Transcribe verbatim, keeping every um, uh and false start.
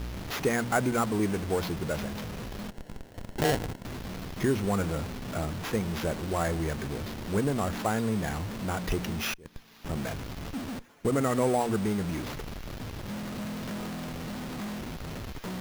Dan, I do not believe that divorce is the best answer. Here's one of the um, things that why we have divorce. Women are finally now not taking shit from men. Women are no longer being abused.